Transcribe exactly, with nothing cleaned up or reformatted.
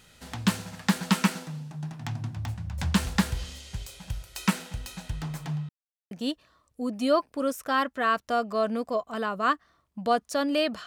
उद्योग पुरस्कार प्राप्त गर्नुको अलावा बच्चनले